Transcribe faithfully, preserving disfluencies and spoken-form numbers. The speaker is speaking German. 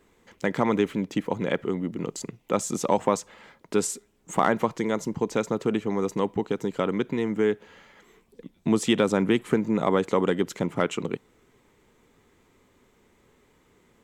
dann kann man definitiv auch eine App irgendwie benutzen. Das ist auch was, das vereinfacht den ganzen Prozess natürlich, wenn man das Notebook jetzt nicht gerade mitnehmen will. Muss jeder seinen Weg finden, aber ich glaube, da gibt es kein Falsch und Richtig.